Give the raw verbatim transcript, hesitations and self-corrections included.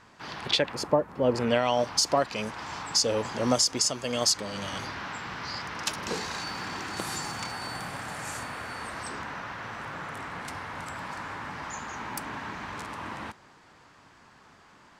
I checked the spark plugs and they're all sparking, so there must be something else going on.